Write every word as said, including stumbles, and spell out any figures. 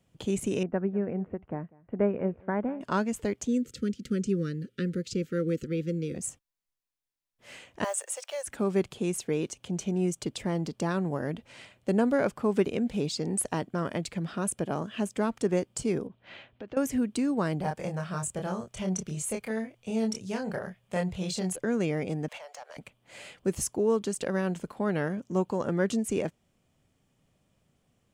K C A W in Sitka. Today is Friday, August thirteenth, twenty twenty-one. I'm Brooke Schaefer with Raven News. As Sitka's COVID case rate continues to trend downward, the number of COVID inpatients at Mount Edgecombe Hospital has dropped a bit too. But those who do wind up in the hospital tend to be sicker and younger than patients earlier in the pandemic. With school just around the corner, local emergency